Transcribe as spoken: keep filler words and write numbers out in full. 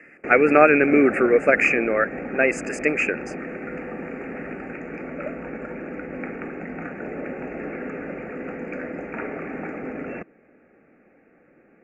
I was not in a mood for reflection or nice distinctions.